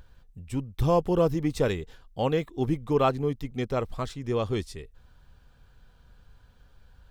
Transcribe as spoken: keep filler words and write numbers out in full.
যুদ্ধাপরাধী বিচারে অনেক অভিজ্ঞ রাজনৈতিক নেতার ফাঁসি দেওয়া হয়েছে।